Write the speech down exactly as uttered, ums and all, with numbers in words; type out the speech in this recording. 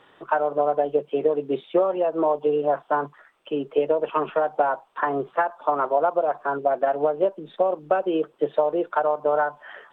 قرار دارد. اینجا تعداد بسیاری از مهاجرین هستند که تعدادشان شاید به پانصد خانواده برسند و در وضعیت بسیار بد اقتصادی قرار دارد